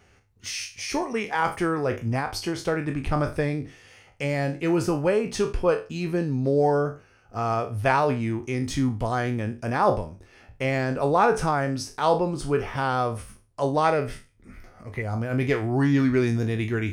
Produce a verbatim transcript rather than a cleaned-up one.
sh- shortly after like Napster started to become a thing. And it was a way to put even more uh, value into buying an, an album. And a lot of times albums would have a lot of, okay, I'm, I'm going to get really, really in the nitty gritty.